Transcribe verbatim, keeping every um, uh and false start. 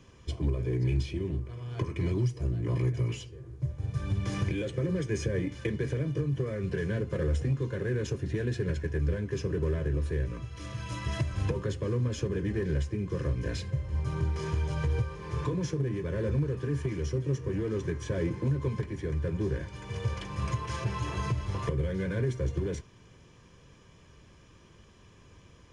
como la de Min-Seung, porque me gustan los retos. Las palomas de Sai empezarán pronto a entrenar para las cinco carreras oficiales en las que tendrán que sobrevolar el océano. Pocas palomas sobreviven las cinco rondas. ¿Cómo sobrellevará la número trece y los otros polluelos de Tsai una competición tan dura? ¿Podrán ganar estas duras